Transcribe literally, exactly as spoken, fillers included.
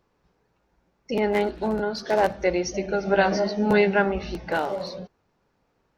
Tienen unos característicos brazos muy ramificados.